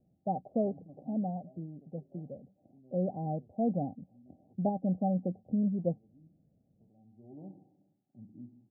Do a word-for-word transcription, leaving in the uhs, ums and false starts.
that, quote, cannot be defeated, A I programs. Back in twenty sixteen, he